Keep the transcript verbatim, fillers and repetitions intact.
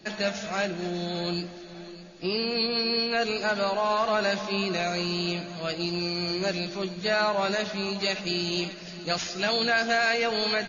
تفعلون إن الأبرار لفي نعيم وإن الفجار لفي جحيم يصلونها يوم